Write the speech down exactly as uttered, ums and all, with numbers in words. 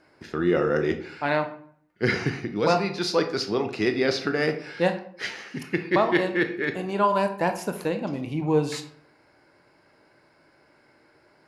Three already. I know. Wasn't well, he just like this little kid yesterday? Yeah. Well, and, and you know, that that's the thing. I mean, he was